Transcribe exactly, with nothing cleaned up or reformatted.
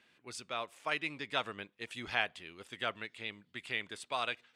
was about fighting the government if you had to, if the government came became despotic,